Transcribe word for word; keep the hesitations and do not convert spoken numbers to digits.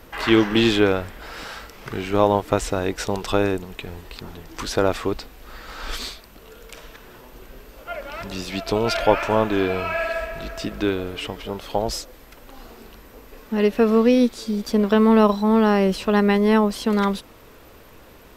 qui oblige euh, le joueur d'en face à excentrer, donc euh, qui pousse à la faute. dix-huit onze, trois points de, du titre de champion de France. Les favoris qui tiennent vraiment leur rang là, et sur la manière aussi, on a un